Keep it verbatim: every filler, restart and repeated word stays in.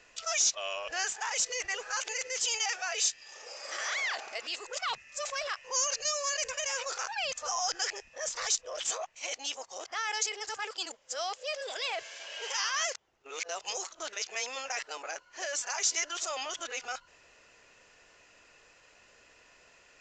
Tush! Ăsta-și nenel hafle de cineva-și! Ah, nivu cu să foi la! Ori nu, ori nu ne-am mâncat! Ăsta-și toți-o! Nivu cu... Dar și nu s-o faluchinu! S-o fie nu ne! Ah! Nu dă muc, tot veci mai mânda câmbrat! Ăsta-și de dus-o mult, tot veci, mă!